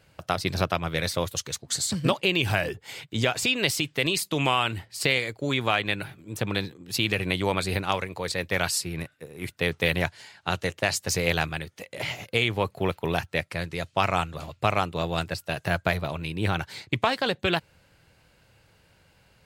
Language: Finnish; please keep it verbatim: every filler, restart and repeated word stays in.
siinä sataman vieressä ostoskeskuksessa. Mm-hmm. No anyhow. Ja sinne sitten istumaan se kuivainen, semmoinen siiderinen juoma siihen aurinkoiseen terassiin yhteyteen. Ja ajattelin, että tästä se elämä nyt ei voi kuule kun lähteä käyntiin ja parantua, parantua vaan tästä tämä päivä on niin ihana. Niin paikalle pölä